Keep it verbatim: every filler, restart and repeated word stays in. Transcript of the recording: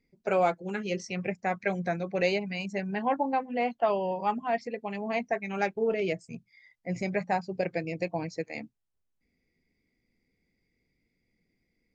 pro vacunas y él siempre está preguntando por ellas y me dice, mejor pongámosle esta o vamos a ver si le ponemos esta que no la cubre y así. Él siempre está súper pendiente con ese tema.